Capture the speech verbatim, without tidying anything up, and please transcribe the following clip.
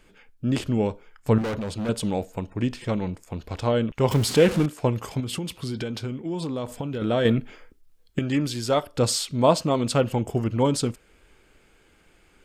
Nicht nur von Leuten aus dem Netz, sondern auch von Politikern und von Parteien. Doch im Statement von Kommissionspräsidentin Ursula von der Leyen, in dem sie sagt, dass Maßnahmen in Zeiten von Covid neunzehn